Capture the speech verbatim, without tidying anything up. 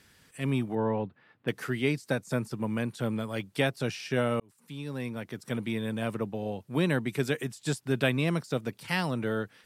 Emmy world that creates that sense of momentum that like gets a show feeling like it's going to be an inevitable winner, because it's just the dynamics of the calendar